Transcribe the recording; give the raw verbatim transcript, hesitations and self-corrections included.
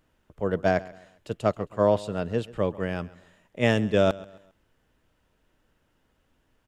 reported back to Tucker Carlson on his program. And uh,